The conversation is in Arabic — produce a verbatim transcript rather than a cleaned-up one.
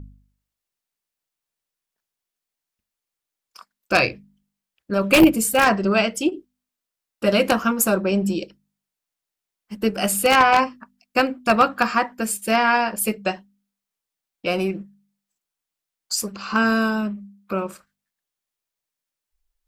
طيب لو كانت الساعة دلوقتي تلاتة وخمسة وأربعين دقيقة، هتبقى الساعة كم تبقى حتى الساعة ستة؟ يعني سبحان، برافو.